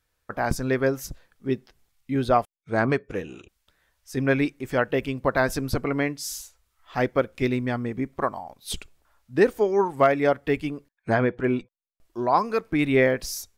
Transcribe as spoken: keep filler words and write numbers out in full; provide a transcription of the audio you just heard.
potassium levels with use of Ramipril. Similarly, if you are taking potassium supplements, hyperkalemia may be pronounced. Therefore, while you are taking Ramipril longer periods,